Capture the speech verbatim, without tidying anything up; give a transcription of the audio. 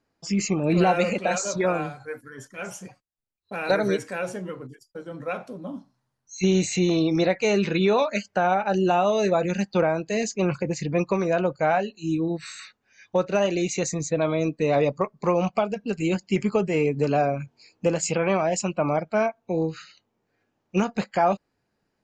muchísimo. Y la Claro, claro, vegetación. para refrescarse, para Claro, mi- refrescarse luego después de un rato, ¿no? sí, sí, mira que el río está al lado de varios restaurantes en los que te sirven comida local y uff, otra delicia, sinceramente. Había pro- probé un par de platillos típicos de, de la, de la Sierra Nevada de Santa Marta, uff, unos pescados.